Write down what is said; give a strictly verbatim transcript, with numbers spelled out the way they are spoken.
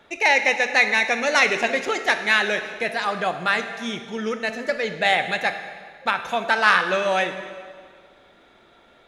นี่แกแกจะแต่งงานกันเมื่อไหร่เดี๋ยวฉันไปช่วยจัดงานเลยแกจะเอาดอกไม้กี่กุลุตนะฉันจะไปแบกมาจากปากคลองตลาดเลย